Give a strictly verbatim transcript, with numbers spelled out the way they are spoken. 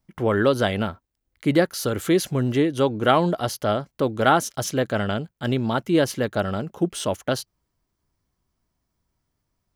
व्हडलो जायना. कित्याक सर्फेस म्हणजे जो ग्रावंड आसता तो ग्रास आसल्या कारणान आनी माती आसल्या कारणान खूब सॉफ्ट आस